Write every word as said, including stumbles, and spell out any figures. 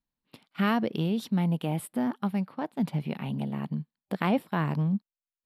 habe ich meine Gäste auf ein Kurzinterview eingeladen. Drei Fragen,